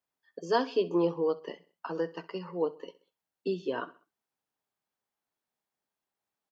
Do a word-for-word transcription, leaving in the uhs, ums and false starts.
Західні готи, але таки готи, і я.